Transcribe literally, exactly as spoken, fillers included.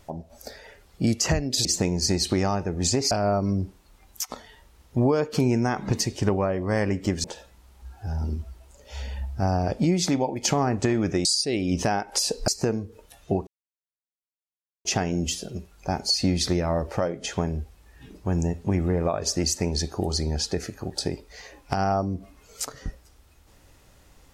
you tend to these things is we either resist. Um, working in that particular way rarely gives. Um, uh, usually, what we try and do with these, see that them or change them. That's usually our approach when when the, we realise these things are causing us difficulty. Um,